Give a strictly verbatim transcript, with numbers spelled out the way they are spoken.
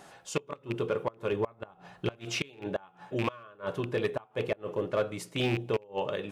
soprattutto per quanto riguarda la vicenda umana, tutte le tappe che hanno contraddistinto il